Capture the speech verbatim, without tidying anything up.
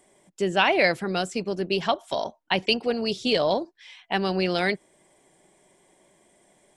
desire for most people to be helpful. I think when we heal and when we learn